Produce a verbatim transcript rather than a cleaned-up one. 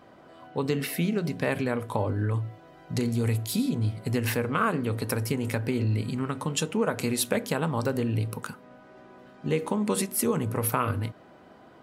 o del filo di perle al collo, degli orecchini e del fermaglio che trattiene i capelli in un'acconciatura che rispecchia la moda dell'epoca. Le composizioni profane